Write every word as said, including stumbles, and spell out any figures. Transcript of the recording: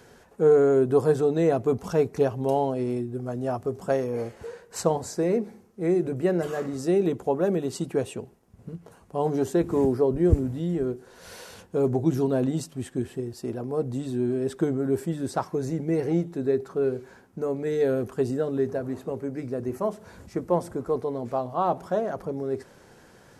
euh, de raisonner à peu près clairement et de manière à peu près euh, sensée et de bien analyser les problèmes et les situations. Par exemple, je sais qu'aujourd'hui, on nous dit, euh, euh, beaucoup de journalistes, puisque c'est, c'est la mode, disent euh, est-ce que le fils de Sarkozy mérite d'être euh, nommé euh, président de l'établissement public de la Défense ? Je pense que quand on en parlera après, après mon expérience,